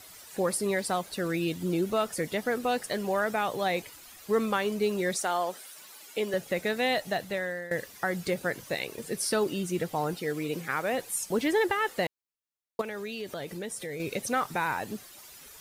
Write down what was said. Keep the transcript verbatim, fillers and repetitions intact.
forcing yourself to read new books or different books, and more about like reminding yourself in the thick of it that there are different things. It's so easy to fall into your reading habits, which isn't a bad thing. When I read like mystery, it's not bad.